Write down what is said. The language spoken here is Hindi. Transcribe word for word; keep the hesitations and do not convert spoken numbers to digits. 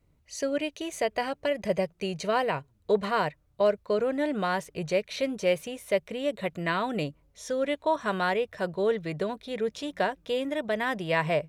सूर्य की सतह पर धधकती ज्वाला, उभार और कोरोनल मास इजेक्शन जैसी सक्रिय घटनाओं ने सूर्य को हमारे खगोलविदों की रुचि का केंद्र बना दिया है।